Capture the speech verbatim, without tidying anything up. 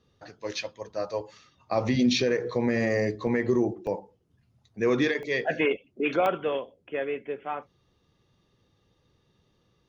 che poi ci ha portato a vincere come, come gruppo. Devo dire che... Ricordo che avete fatto